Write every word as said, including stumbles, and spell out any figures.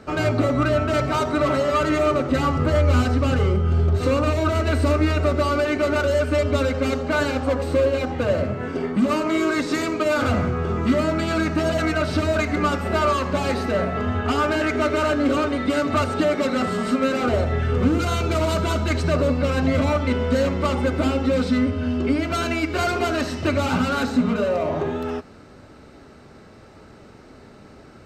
国連で核の平和利用のキャンペーンが始まり、その裏でソビエトとアメリカが冷戦下で核開発を競い合って、読売新聞、読売テレビの勝力松太郎を介してアメリカから日本に原発計画が進められ、ウランが渡ってきたとこから日本に原発で誕生し、今に至るまで知ってから話してくれよ。